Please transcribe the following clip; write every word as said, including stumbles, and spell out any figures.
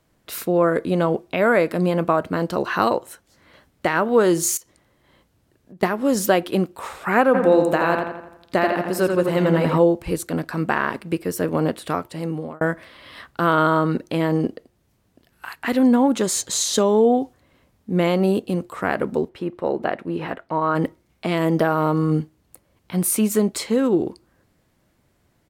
for, you know, Eric, I mean, about mental health. That was, that was like incredible, that, that episode with him. And I hope he's going to come back because I wanted to talk to him more. Um, and I don't know, just so many incredible people that we had on. And, um, and season two,